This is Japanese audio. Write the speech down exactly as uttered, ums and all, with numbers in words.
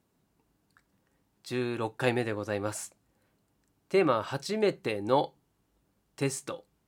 じゅうろっかいめでございます。テーマは初めてのテスト